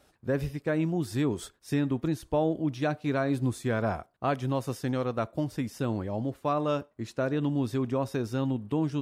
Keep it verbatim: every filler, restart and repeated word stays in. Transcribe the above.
deve ficar em museus, sendo o principal o de Aquiraz, no Ceará. A de Nossa Senhora da Conceição, em Almofala, estaria no Museu Diocesano Dom José